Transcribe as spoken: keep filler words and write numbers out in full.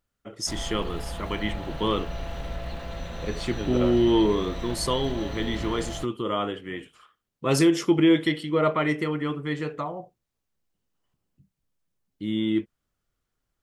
que se chama, esse xamanismo cubano. É tipo, Exato. não são religiões estruturadas mesmo. Mas eu descobri que aqui em Guarapari tem a União do Vegetal e